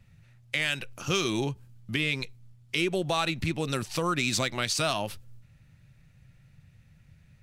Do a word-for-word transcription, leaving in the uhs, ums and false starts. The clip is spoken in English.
and who, being able-bodied people in their thirties like myself,